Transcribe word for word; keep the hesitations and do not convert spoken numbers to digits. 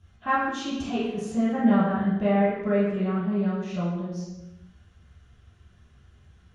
How could she take the sin of another and bear it bravely on her young shoulders?